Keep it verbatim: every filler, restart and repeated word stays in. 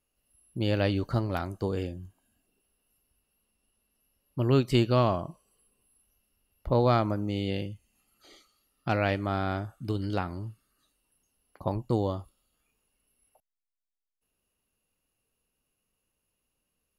มีอะไรอยู่ข้างหลังตัวเองมารู้อีกทีก็เพราะว่ามันมีอะไรมาดุลหลังของตัว